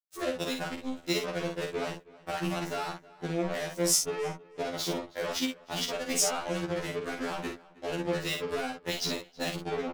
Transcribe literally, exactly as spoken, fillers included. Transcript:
Foi aproveitamento de trabalhador integral para animalizar como é a função da pessoa. Eu acho que a gente pode pensar, olhando por exemplo para ground, olhando por exemplo para bench, né, tipo,